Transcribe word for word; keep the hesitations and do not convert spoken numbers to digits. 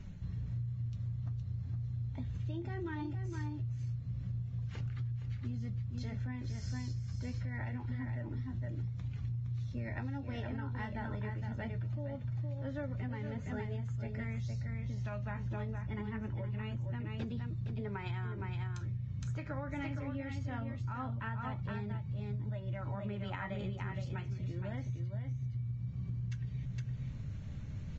I think I might, I might use a use different, a different sticker. I don't have, I don't have them here. I'm gonna wait and I'll add that later because I pulled. Those are in my miscellaneous stickers, stickers, his dog back ones, and I haven't organized them into, into my um my um sticker organizer here. So I'll add that in in later, or maybe add it into just my to-do list.